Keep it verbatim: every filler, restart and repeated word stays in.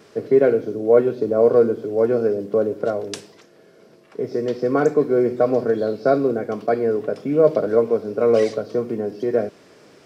proteger a los uruguayos y el ahorro de los uruguayos de eventuales fraudes. Es en ese marco que hoy estamos relanzando una campaña educativa para el Banco Central de la Educación Financiera.